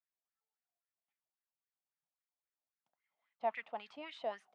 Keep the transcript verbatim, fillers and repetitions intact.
Chapter twenty-two shows